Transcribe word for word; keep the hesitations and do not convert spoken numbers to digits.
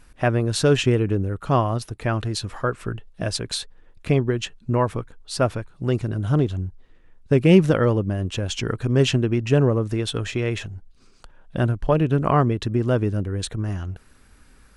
having associated in their cause the counties of Hertford, Essex, Cambridge, Norfolk, Suffolk, Lincoln, and Huntingdon, they gave the Earl of Manchester a commission to be general of the association, and appointed an army to be levied under his command.